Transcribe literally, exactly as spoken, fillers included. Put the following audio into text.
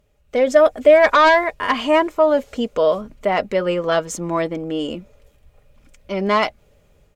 There's a, there are a handful of people that Billy loves more than me. And that